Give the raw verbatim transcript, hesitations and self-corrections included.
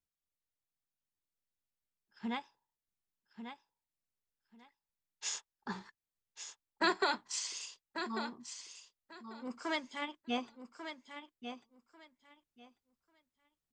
그래? 그래? 그래? 어, 어, 노코멘트 할게. 노코멘트 할게. 노코멘트 할게. 노코멘트 할게.